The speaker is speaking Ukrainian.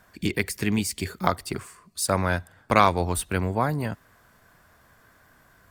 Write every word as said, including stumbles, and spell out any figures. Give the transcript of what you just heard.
і екстремістських актів саме правого спрямування.